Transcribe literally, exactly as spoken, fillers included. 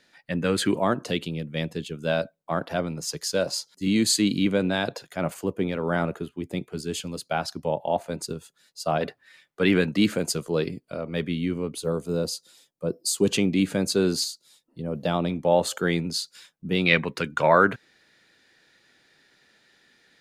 And those who aren't taking advantage of that aren't having the success. Do you see even that kind of flipping it around? Because we think positionless basketball, offensive side, but even defensively, uh, maybe you've observed this, but switching defenses, you know, downing ball screens, being able to guard.